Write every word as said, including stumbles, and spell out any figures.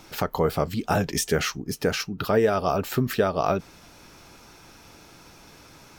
Verkäufer, wie alt ist der Schuh? Ist der Schuh drei Jahre alt, fünf Jahre alt?